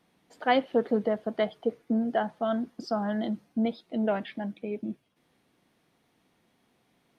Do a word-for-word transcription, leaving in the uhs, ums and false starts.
Drei Viertel der Verdächtigten davon sollen nicht in Deutschland leben.